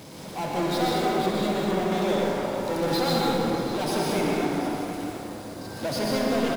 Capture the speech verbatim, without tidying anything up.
a pensar en los exámenes colombianos, conversando, la setenta. La setenta